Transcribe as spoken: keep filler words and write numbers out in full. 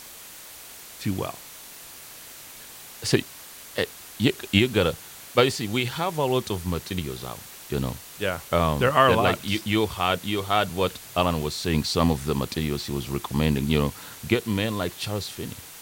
too well. So uh, you you gotta, but you see, we have a lot of materials out. You know. Yeah. Um, there are a lot. Like you, you had you had what Alan was saying. Some of the materials he was recommending. You know, get men like Charles Finney.